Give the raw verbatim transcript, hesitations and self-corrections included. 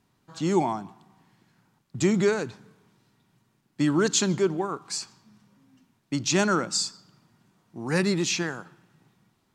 you on. Do good. Be rich in good works. Be generous. Ready to share.